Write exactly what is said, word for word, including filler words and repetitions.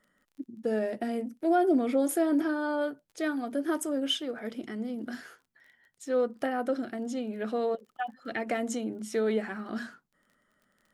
对，哎，不管怎么说，虽然他这样了，但他作为一个室友还是挺安静的，就大家都很安静，然后大家都很爱干净，就也还好。